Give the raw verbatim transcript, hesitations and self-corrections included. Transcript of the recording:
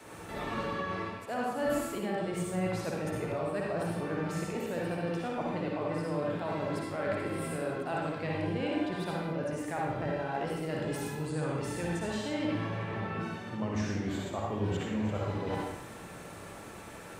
წელსაც წინადლის მეექვსე ფესტივალზე კლასიკური მუსიკის მეცადეთ რომ ყოფილიყო ვიზუალური ხელოვნების პროექტის წარმოდგენილი ჯიფსონ ხუნდაძის გამოფენა არის წინადლის მუზეუმის სივრცეში. მანიშვილის სახელობის კინოსახიობო